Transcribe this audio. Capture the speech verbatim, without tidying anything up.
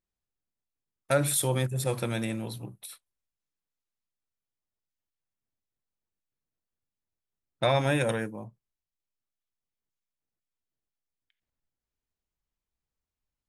ألف وسبعمية وتسعة وتمانين مظبوط. اه ما هي قريبة.